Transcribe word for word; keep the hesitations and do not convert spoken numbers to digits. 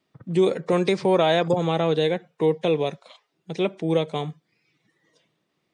जो twenty four आया वो हमारा हो जाएगा टोटल वर्क, मतलब पूरा काम।